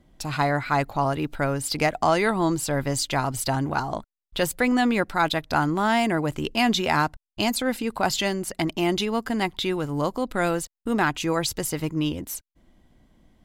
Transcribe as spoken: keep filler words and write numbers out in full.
to hire high-quality pros to get all your home service jobs done well. Just bring them your project online or with the Angie app, answer a few questions, and Angie will connect you with local pros who match your specific needs.